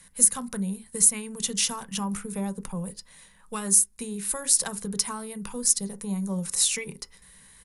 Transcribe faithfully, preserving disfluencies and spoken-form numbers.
His company, the same which had shot Jean Prouvaire the poet, was the first of the battalion posted at the angle of the street.